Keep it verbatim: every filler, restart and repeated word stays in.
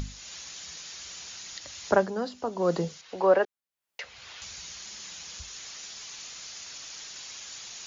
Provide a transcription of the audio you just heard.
Прогноз погоды. Город